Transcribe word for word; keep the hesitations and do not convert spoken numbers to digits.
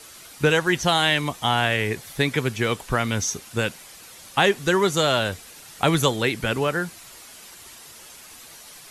that every time I think of a joke premise that I there was a I was a late bedwetter.